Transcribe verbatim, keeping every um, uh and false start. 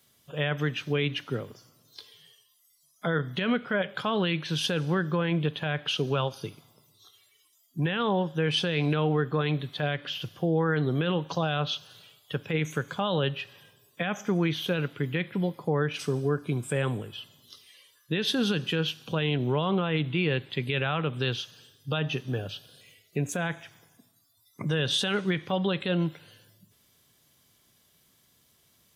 average wage growth. Our Democrat colleagues have said we're going to tax the wealthy. Now they're saying, no, we're going to tax the poor and the middle class to pay for college after we set a predictable course for working families. This is a just plain wrong idea to get out of this budget mess. In fact, the Senate Republican